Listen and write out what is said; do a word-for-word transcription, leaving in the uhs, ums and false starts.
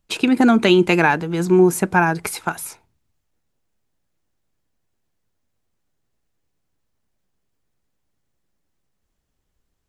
De química não tem integrado, é mesmo separado que se faz.